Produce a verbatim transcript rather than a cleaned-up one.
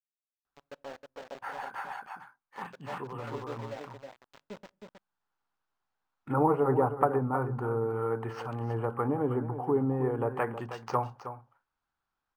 Il faut vraiment, vraiment le temps. Mais moi, je regarde pas des masses de dessins animés japonais, mais j'ai beaucoup aimé euh, l'Attaque des Titans.